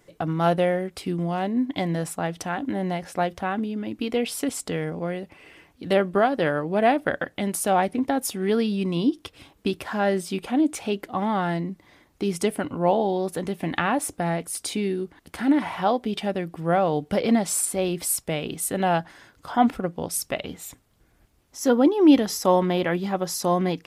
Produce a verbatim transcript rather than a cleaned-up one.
a mother to one in this lifetime. In the next lifetime, you may be their sister or their brother or whatever. And so I think that's really unique because you kind of take on these different roles and different aspects to kind of help each other grow, but in a safe space, in a comfortable space. So when you meet a soulmate or you have a soulmate